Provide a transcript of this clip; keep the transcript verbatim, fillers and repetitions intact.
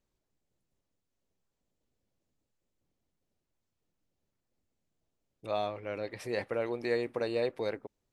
Wow, la verdad que sí, espero algún día ir por allá y poder